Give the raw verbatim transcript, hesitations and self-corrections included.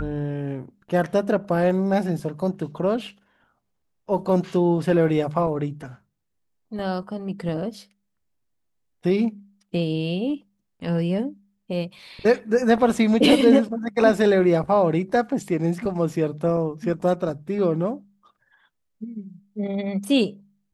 Eh, quedarte atrapada en un ascensor con tu crush o con tu celebridad favorita. No, con mi crush. ¿Sí? Sí, obvio. Eh, De, de- de por sí muchas veces pasa que la celebridad favorita pues tienes como cierto, cierto atractivo, ¿no? Mm, sí,